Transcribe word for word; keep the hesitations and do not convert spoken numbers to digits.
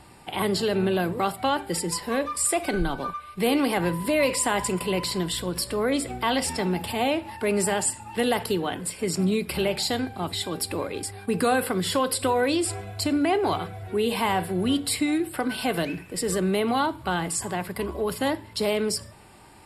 Angela Miller Rothbart, this is her second novel. Then we have a very exciting collection of short stories. Alistair Mackay brings us The Lucky Ones, his new collection of short stories. We go from short stories to memoir. We have We Two from Heaven. This is a memoir by South African author James